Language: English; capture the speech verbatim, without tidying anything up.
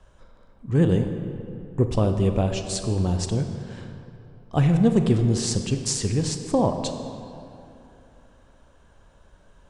"Really," replied the abashed schoolmaster, "I have never given this subject serious thought."